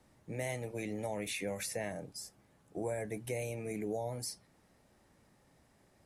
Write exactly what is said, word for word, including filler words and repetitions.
Men will nourish your sands, where the game will once